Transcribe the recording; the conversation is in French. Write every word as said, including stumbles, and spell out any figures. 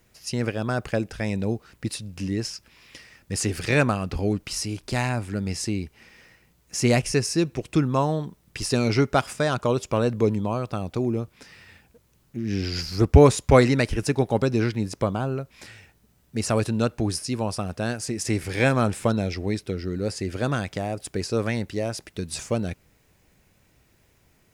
Tu tiens vraiment après le traîneau, puis tu te glisses. Mais c'est vraiment drôle, puis c'est cave, là, mais c'est, c'est accessible pour tout le monde, puis c'est un jeu parfait. Encore là, tu parlais de bonne humeur tantôt, là. Je veux pas spoiler ma critique au complet, déjà je l'ai dit pas mal, là. Mais ça va être une note positive, on s'entend. C'est, c'est vraiment le fun à jouer, ce jeu-là. C'est vraiment cave. Tu payes ça vingt dollars, puis tu as du fun à...